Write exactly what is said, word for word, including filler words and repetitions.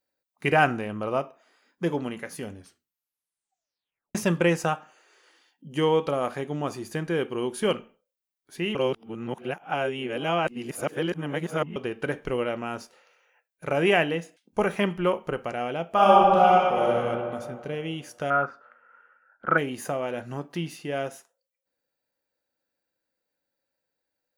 grande, en verdad, de comunicaciones. En esa empresa yo trabajé como asistente de producción. Sí, de tres programas radiales. Por ejemplo, preparaba la pauta, algunas entrevistas, revisaba las noticias.